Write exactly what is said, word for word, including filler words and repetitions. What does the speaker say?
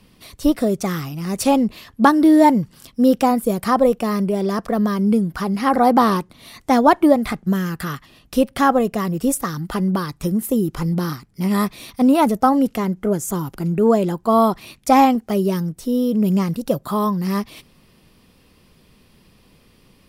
ที่เคยจ่ายนะคะเช่นบางเดือนมีการเสียค่าบริการเดือนละประมาณ หนึ่งพันห้าร้อย บาทแต่ว่าเดือนถัดมาค่ะคิดค่าบริการอยู่ที่ สามพัน บาทถึง สี่พัน บาทนะคะอันนี้อาจจะต้องมีการตรวจสอบกันด้วยแล้วก็แจ้งไปยังที่หน่วยงานที่เกี่ยวข้องนะคะ